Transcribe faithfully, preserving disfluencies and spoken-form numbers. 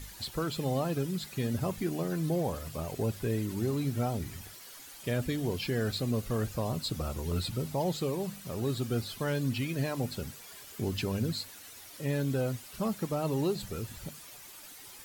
These personal items can help you learn more about what they really valued. Kathy will share some of her thoughts about Elizabeth. Also, Elizabeth's friend Jean Hamilton will join us and uh, talk about Elizabeth